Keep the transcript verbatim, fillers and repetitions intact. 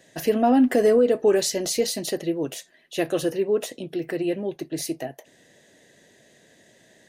Afirmaven que Déu era pura essència sense atributs, ja que els atributs implicarien multiplicitat.